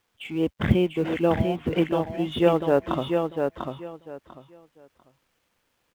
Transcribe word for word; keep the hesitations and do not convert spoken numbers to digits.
Tu es près de Florence et dans plusieurs autres.